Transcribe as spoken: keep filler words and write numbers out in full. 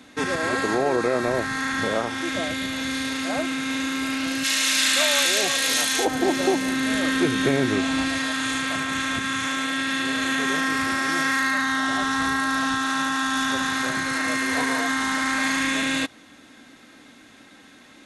With the roller down there. Yeah. This is dangerous.